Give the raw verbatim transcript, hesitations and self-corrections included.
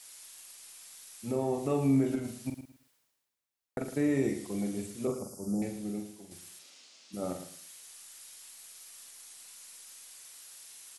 No, no, me lo arte con el estilo japonés, bro. Como, no.